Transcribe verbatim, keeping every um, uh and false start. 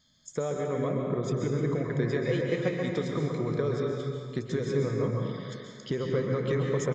estaba bien o mal, pero simplemente como que te decían, hey, deja, y entonces como que volteaba a decir, ¿qué estoy haciendo, no? Quiero, no quiero pasar